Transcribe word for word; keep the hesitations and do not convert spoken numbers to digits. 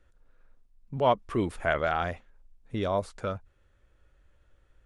"What proof have I?" he asked her.